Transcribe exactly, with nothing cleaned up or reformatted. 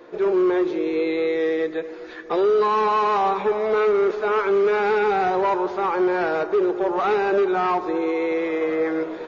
مجيد. اللهم انفعنا وارفعنا بالقرآن العظيم